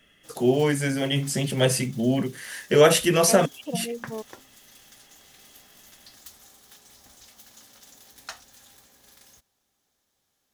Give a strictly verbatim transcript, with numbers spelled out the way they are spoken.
coisas, onde a gente se sente mais seguro. Eu acho que nossa mente, Concordo.